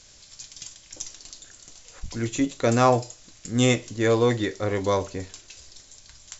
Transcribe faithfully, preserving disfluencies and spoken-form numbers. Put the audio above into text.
включить канал не диалоги о рыбалке